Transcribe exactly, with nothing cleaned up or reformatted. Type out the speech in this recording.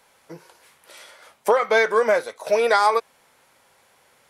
Front bedroom has a queen island.